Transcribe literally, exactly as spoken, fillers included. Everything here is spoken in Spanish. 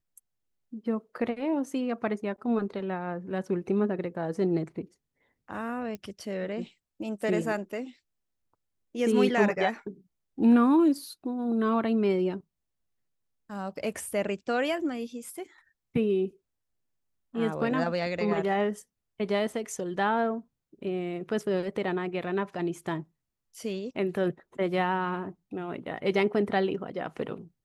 Yo creo, sí, aparecía como entre las, las últimas agregadas en Netflix. Ah, ve, qué chévere. Sí, Interesante. Y es muy sí, como ya. larga. No, es como una hora y media. Ah, ok. Exterritorial, me dijiste. Sí, y Ah, es bueno, buena la voy a porque como agregar. ella es, ella es ex soldado, eh, pues fue veterana de guerra en Afganistán. Sí. Entonces ella, no, ella, ella encuentra al hijo allá, pero